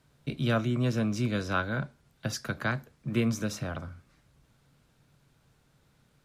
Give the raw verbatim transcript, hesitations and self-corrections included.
Hi ha línies en ziga-zaga, escacat, dents de serra.